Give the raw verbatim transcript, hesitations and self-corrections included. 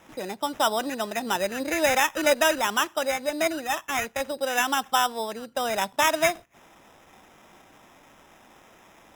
Con sabor, mi nombre es Madeline Rivera y les doy la más cordial bienvenida a este su programa favorito de las tardes,